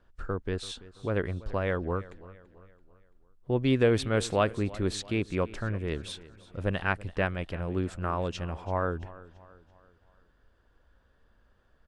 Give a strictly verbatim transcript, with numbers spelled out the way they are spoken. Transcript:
purpose, whether in play or work, will be those most likely to escape the alternatives of an academic and aloof knowledge and a hard,